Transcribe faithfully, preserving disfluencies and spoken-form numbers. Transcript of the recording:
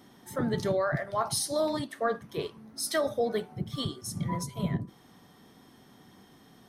from the door and walked slowly toward the gate, still holding the keys in his hand.